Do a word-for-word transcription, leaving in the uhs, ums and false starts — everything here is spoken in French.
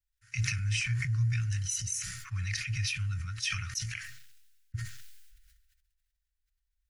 est à Monsieur Hugo Bernalicis pour une explication de vote sur l'article.